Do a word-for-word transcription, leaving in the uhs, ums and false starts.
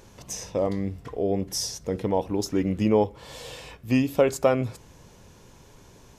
Ähm, und dann können wir auch loslegen. Dino, wie fällt dein